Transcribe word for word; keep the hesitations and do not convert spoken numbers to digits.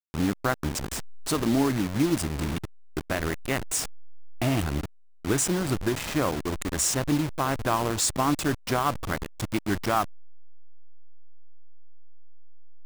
on your preferences. So the more you use Indeed, the better it gets. And listeners of this show will get a seventy-five dollars sponsored job credit to get your job